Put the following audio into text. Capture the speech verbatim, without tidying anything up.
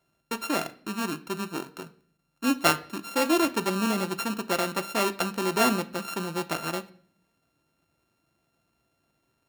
e cioè il diritto di voto. Infatti, se è vero che dal millenovecentoquarantasei anche le donne possono votare,